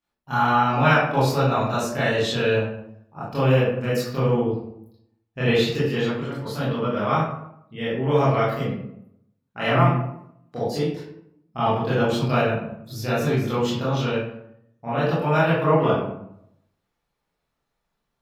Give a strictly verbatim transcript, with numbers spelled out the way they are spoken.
A moja posledná otázka je, že a to je vec, ktorú riešite tiež akože v poslednej dobe veľa, je úloha vakcín. A ja mám pocit, alebo teda už som to aj z viacerých zdrojov čítal, že ono je to pomerne problém.